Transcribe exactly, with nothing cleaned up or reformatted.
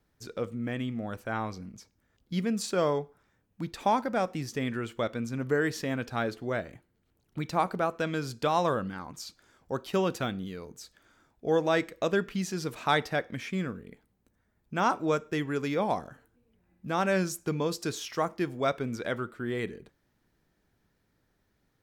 of many more thousands. Even so, we talk about these dangerous weapons in a very sanitized way. We talk about them as dollar amounts, or kiloton yields, or like other pieces of high-tech machinery. Not what they really are. Not as the most destructive weapons ever created.